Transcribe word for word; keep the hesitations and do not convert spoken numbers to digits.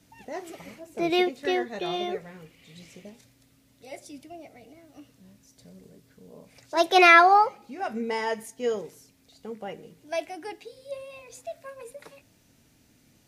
That's awesome. She can turn her head all the way around. Did you see that? Yes, she's doing it right now. That's totally cool. Like an owl? You have mad skills. Just don't bite me. Like a good P A, stick for my sister.